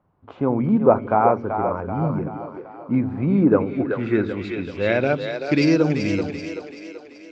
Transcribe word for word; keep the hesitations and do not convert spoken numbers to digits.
tinham ido à casa de Maria e viram o que Jesus fizera, creram nele.